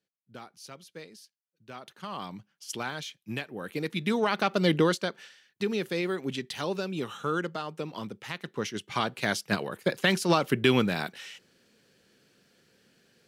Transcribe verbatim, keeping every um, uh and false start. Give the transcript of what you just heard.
subspace.com slash network. And if you do rock up on their doorstep, do me a favor. Would you tell them you heard about them on the Packet Pushers Podcast Network? Thanks a lot for doing that.